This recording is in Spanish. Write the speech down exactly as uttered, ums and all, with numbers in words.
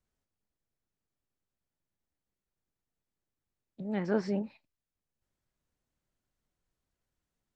Eso sí.